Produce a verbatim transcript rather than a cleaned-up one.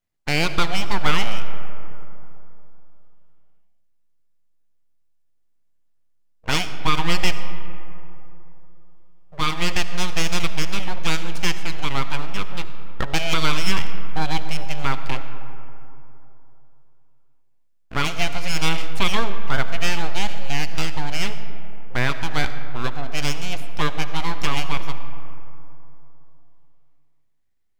और दबो तो भाई। भाई परमानेंट परमानेंट इतना देने लगेंगे लोग, जानबूझ के एक्सचेंज करवाते होंगे अपने बिल लगा लेंगे दो दो तीन तीन लाख के। भाई ये तो सीन है। चलो काफी देर हो गई, लेट नाइट हो रही है, बैठ तो बात होती रहेंगी इस टॉपिक में, तो क्या ही कर सकते।